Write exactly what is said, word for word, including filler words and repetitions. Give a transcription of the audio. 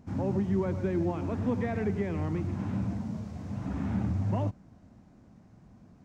over U S A one. Let's look at it again, Army.